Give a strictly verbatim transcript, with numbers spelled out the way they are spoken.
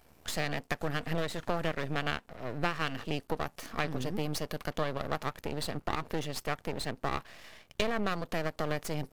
että kun hän, hän oli siis kohderyhmänä vähän liikkuvat aikuiset mm-hmm. ihmiset, jotka toivoivat aktiivisempaa, fyysisesti aktiivisempaa elämää, mutta eivät olleet siihen